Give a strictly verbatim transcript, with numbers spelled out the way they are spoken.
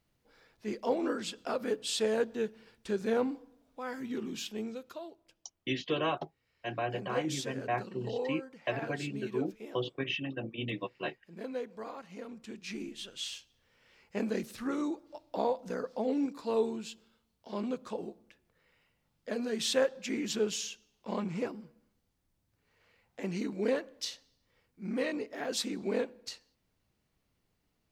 The owners of it said to them, "Why are you loosening the colt?" He stood up, and by the and time he said, went back to his seat, everybody in the room was questioning the meaning of life. And then they brought him to Jesus, and they threw all their own clothes on the colt, and they set Jesus on him. And he went, many, as he went,